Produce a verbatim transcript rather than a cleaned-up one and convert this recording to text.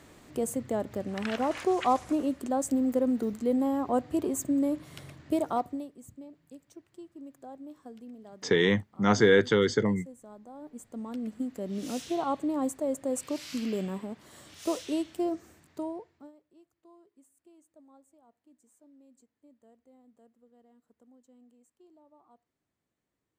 कैसे तैयार करना है। रात को आपने एक गिलास नीम गर्म दूध लेना है और फिर इसमें फिर आपने इसमें एक चुटकी की मिकदार में हल्दी मिला दी। Sí, no, sí, de hecho hicieron ज़्यादा इस्तेमाल नहीं करनी और फिर आपने आहिस्ता आहिस्ता इसको पी लेना है। तो एक तो एक तो इसके इस्तेमाल से आपके जिस्म में जितने दर्द हैं दर्द वगैरह हैं ख़त्म हो जाएंगे। इसके अलावा आप